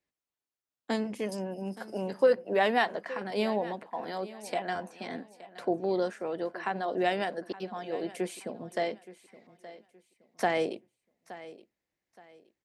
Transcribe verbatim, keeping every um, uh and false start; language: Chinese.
嗯，这嗯你会远远的看到，因为我们朋友前两天徒步的时候就看到远远的地方有一只熊在在在在